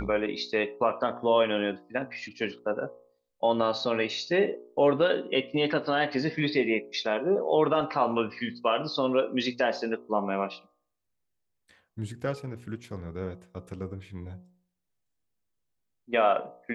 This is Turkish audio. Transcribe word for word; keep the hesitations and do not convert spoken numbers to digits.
Böyle işte kulaktan kulağa oynanıyordu falan küçük çocuklara. Ondan sonra işte orada etkinliğe katılan herkese flüt hediye etmişlerdi. Oradan kalma bir flüt vardı. Sonra müzik derslerinde kullanmaya başladım. Müzik dersinde flüt çalınıyordu, evet, hatırladım şimdi. Ya